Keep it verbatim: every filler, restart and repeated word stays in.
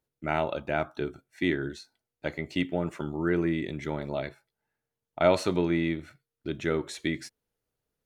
maladaptive fears that can keep one from really enjoying life. I also believe the joke speaks